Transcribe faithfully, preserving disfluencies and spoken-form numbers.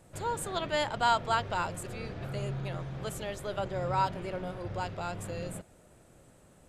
Tell us a little bit about Black Box. If you, if they, you know, listeners live under a rock and they don't know who Black Box is.